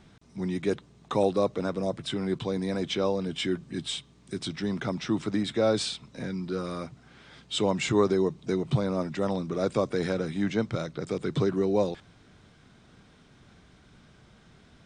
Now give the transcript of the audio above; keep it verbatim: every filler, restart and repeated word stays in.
when you get called up and have an opportunity to play in the N H L, and it's your it's it's a dream come true for these guys, and uh, so I'm sure they were they were playing on adrenaline. But I thought they had a huge impact. I thought they played real well.